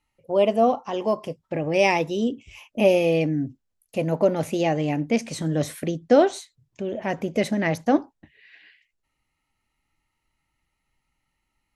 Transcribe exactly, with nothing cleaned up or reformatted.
Recuerdo algo que probé allí eh, que no conocía de antes, que son los fritos. ¿Tú- ¿A ti te suena esto?